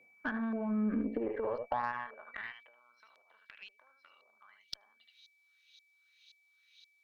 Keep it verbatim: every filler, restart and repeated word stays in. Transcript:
Um, si su opa, los gatos o otros perritos, o no están.